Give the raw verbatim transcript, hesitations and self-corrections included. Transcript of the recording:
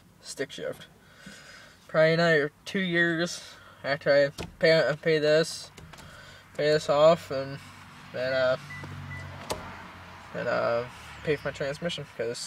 stick shift. Probably another two years after I pay pay this, pay this off, and then uh, and uh, pay for my transmission, because